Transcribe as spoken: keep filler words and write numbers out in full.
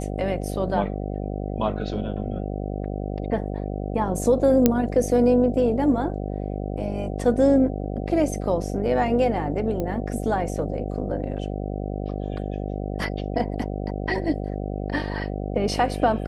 evet soda. Mar- markası önemli. Ya sodanın markası önemli değil ama e, tadı klasik olsun diye ben genelde bilinen Kızılay sodayı kullanıyorum. E, şaşmam